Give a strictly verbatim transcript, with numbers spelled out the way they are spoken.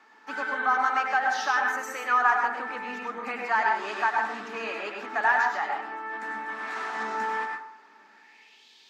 कि पुलवामा में कल शाम से सेना और आतंकियों के बीच मुठभेड़ जारी, एक आतंकी ढेर, एक की तलाश जारी।